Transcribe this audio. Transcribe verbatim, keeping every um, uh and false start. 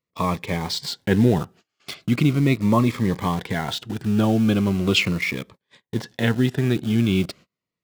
podcasts, and more. You can even make money from your podcast with no minimum listenership. It's everything that you need